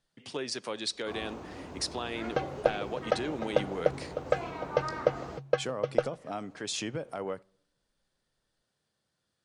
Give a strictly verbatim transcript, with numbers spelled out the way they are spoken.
Please, if I just go down, explain uh, what you do and where you work. Sure, I'll kick off. I'm Chris Schubert. I work